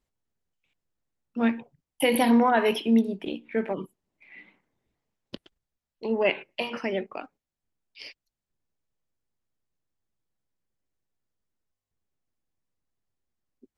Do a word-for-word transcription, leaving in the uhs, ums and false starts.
Ouais. Sincèrement, avec humilité, je pense. Ouais, incroyable quoi.